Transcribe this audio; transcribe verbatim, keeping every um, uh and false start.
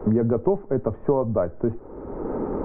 Я готов это все отдать. То есть